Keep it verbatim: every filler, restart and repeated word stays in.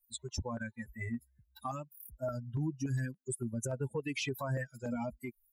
इसको छुआरा कहते हैं। आप दूध जो है उसमें वज़ात खुद एक शिफा है। अगर आप एक